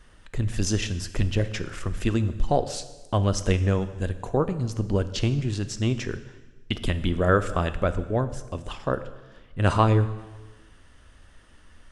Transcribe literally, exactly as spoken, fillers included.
Can physicians conjecture from feeling the pulse, unless they know that according as the blood changes its nature, it can be rarefied by the warmth of the heart in a higher